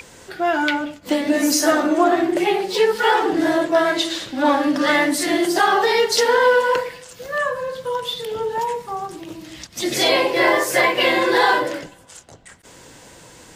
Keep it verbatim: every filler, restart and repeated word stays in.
Crowd. Then someone picked you from the bunch. One glance is all it took. Now it's much too late for me to take a second look.